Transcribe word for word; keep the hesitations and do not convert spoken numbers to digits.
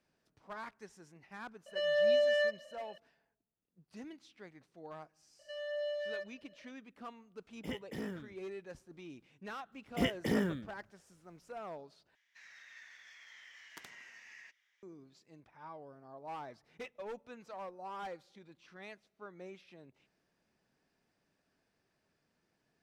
practices and habits that Jesus himself demonstrated for us, so that we could truly become the people that he created us to be. Not because of the practices themselves moves in power in our lives. It opens our lives to the transformation